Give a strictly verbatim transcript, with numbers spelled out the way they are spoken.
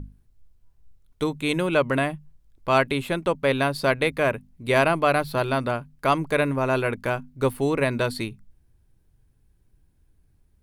ਤੂੰ ਕੀਹਨੂੰ ਲੱਭਣੈ? ਪਾਰਟੀਸ਼ਨ ਤੋਂ ਪਹਿਲਾਂ ਸਾਡੇ ਘਰ ਗਿਆਰਾਂ ਬਾਰਾਂ ਸਾਲਾਂ ਦਾ ਕੰਮ ਕਰਨ ਵਾਲਾ ਲੜਕਾ ਗ਼ਫੂਰ ਰਹਿੰਦਾ ਸੀ.